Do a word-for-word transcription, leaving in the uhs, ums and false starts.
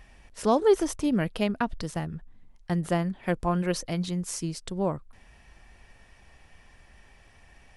Slowly the steamer came up to them, and then her ponderous engines ceased to work.